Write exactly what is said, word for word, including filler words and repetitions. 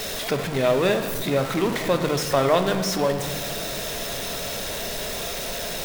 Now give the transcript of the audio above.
Stopniały jak lód pod rozpalonym słońcem.